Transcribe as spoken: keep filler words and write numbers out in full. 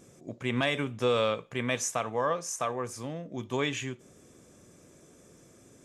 O primeiro de primeiro Star Wars, Star Wars um, o dois e o